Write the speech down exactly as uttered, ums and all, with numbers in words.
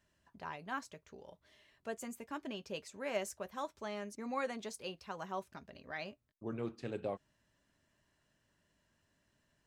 diagnostic tool. But since the company takes risk with health plans, you're more than just a telehealth company, right? We're no Teladoc.